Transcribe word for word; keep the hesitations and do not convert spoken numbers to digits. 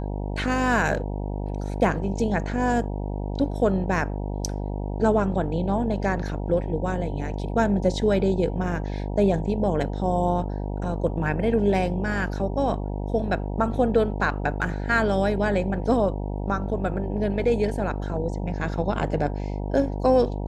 ถ้าอยากจริงๆอ่ะถ้าทุกคนแบบระวังกว่านี้เนาะในการขับรถหรือว่าอะไรเงี้ยคิดว่ามันจะช่วยได้เยอะมากแต่อย่างที่บอกแหละพอเอ่อกฎหมายไม่ได้รุนแรงมากเขาก็คงแบบบางคนโดนปรับแบบอ่ะห้าร้อยว่าอะไรมันก็บางคนแบบมันเงินไม่ได้เยอะสำหรับเขาใช่ไหมคะเขาก็อาจจะแบบเออก็